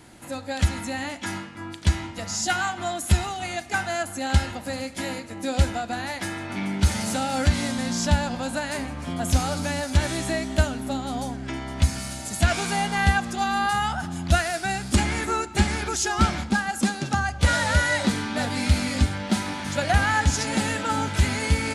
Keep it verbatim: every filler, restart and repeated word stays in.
Ton quotidien, quel charme au sourire commercial pour féquer que tout va bien. Sorry mes chers voisins, à soir je mets ma musique dans le fond. Si ça vous énerve trop, ben mettez-vous tes bouchons. Parce que je vais gagner la vie, je vais lâcher mon cri.